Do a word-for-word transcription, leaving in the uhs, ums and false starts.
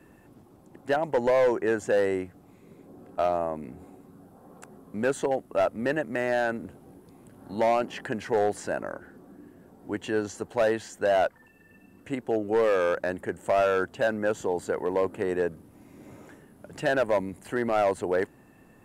Down below is a um, missile uh, Minuteman Launch Control Center, which is the place that people were and could fire ten missiles that were located, ten of them three miles away.